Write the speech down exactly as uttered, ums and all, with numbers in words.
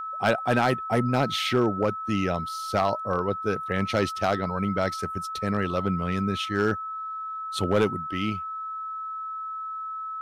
I and I I'm not sure what the um sal or what the franchise tag on running backs, if it's ten or eleven million this year. So what it would be.